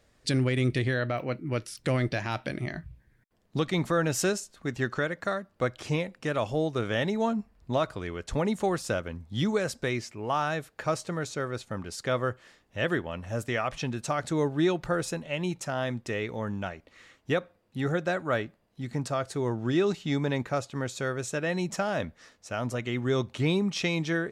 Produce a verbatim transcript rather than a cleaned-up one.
and waiting to hear about what, what's going to happen here. Looking for an assist with your credit card, but can't get a hold of anyone? Luckily, with twenty-four seven U S-based live customer service from Discover, everyone has the option to talk to a real person anytime, day or night. Yep, you heard that right. You can talk to a real human in customer service at any time. Sounds like a real game changer